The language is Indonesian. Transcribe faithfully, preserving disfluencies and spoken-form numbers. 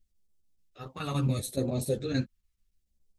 Apa lawan monster? Monster itu